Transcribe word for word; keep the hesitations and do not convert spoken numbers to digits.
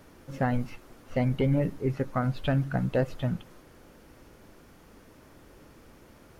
Science Sentinel is a constant contestant.